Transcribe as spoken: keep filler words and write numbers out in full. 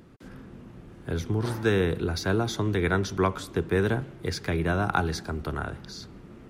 Els murs de la cel·la són de grans blocs de pedra escairada a les cantonades.